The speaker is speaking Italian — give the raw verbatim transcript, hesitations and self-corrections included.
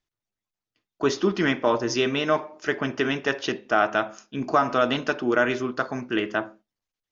Quest'ultima ipotesi è meno frequentemente accettata, in quanto la dentatura risulta completa.